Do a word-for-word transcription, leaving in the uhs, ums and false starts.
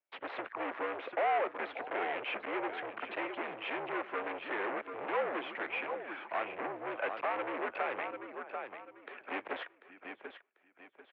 Specifically affirms all Episcopalians should be able to partake in gender-affirming care with no restriction on movement, autonomy, or timing. The Episcopalian